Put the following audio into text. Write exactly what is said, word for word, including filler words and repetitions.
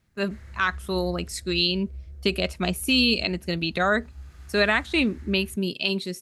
the actual like screen to get to my seat, and it's going to be dark. So it actually makes me anxious